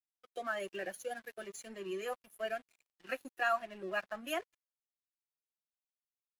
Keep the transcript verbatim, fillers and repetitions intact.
toma de declaraciones, recolección de videos que fueron registrados en el lugar también.